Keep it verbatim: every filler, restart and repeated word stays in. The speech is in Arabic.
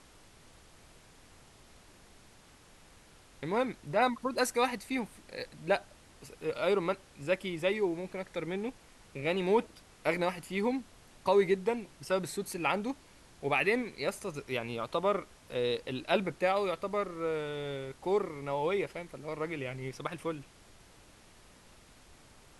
المهم ده المفروض اذكى واحد فيهم ف- لا، ايرون مان ذكي زيه وممكن اكتر منه، غني موت، اغنى واحد فيهم، قوي جدا بسبب السوتس اللي عنده. وبعدين يا اسطى يعني يعتبر آه، القلب بتاعه يعتبر آه، كور نووية، فاهم؟ فاللي هو الراجل يعني صباح الفل.